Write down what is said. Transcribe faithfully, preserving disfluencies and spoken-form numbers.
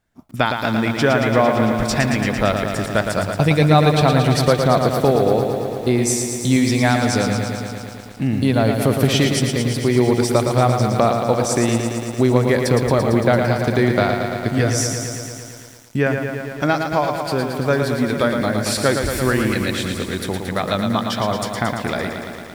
that and the journey rather than pretending you're perfect is better. I think another challenge we spoke about before is using Amazon. Mm. You know, for, for shoots and things, we order stuff off Amazon, but obviously we won't get to a point where we don't have to do that. Because yeah. yeah, and that's part of, to, for those of you that don't know, the Scope three emissions that we're talking about, they're much harder to calculate.